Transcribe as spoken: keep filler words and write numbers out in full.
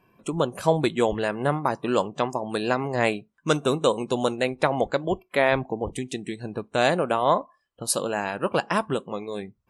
Chúng mình không bị dồn làm năm bài tự luận trong vòng mười lăm ngày. Mình tưởng tượng tụi mình đang trong một cái bootcamp của một chương trình truyền hình thực tế nào đó. Thật sự là rất là áp lực mọi người.